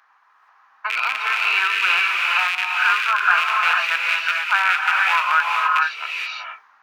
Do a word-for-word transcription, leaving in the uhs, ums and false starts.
An interview with and approval by the bishop is required before ordination.